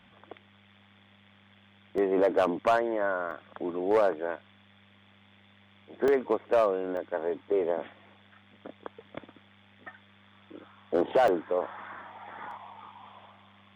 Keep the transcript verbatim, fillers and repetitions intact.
desde la campaña uruguaya. Estoy al costado de una carretera en Salto,